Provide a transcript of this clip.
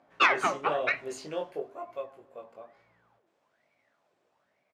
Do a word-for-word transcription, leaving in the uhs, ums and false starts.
Mais sinon, mais sinon pourquoi pas, pourquoi pas.